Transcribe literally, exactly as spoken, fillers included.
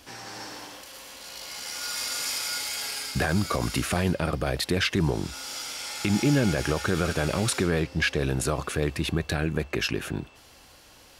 Dann kommt die Feinarbeit der Stimmung. Im Innern der Glocke wird an ausgewählten Stellen sorgfältig Metall weggeschliffen.